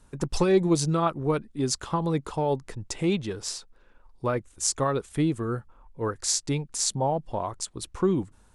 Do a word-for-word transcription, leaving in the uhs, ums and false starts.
The plague was not what is commonly called contagious, like the scarlet fever or extinct smallpox was proved.